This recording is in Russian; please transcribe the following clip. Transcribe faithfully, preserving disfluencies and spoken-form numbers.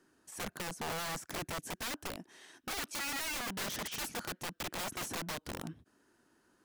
сарказма скрытые цитаты, но тем не менее на больших числах это прекрасно сработало.